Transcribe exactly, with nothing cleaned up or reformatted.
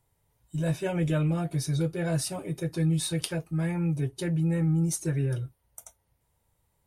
Il affirme également que ces opérations étaient tenues secrètes même des cabinets ministériels.